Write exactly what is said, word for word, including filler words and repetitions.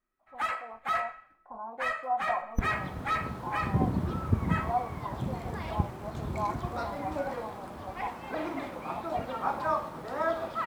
就是说可能就是说找那种呃比较有弹性的比较比较比较适合我的这种的感觉。